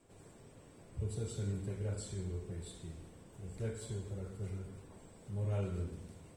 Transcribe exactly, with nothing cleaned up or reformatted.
procesem integracji europejskiej, refleksji o charakterze moralnym.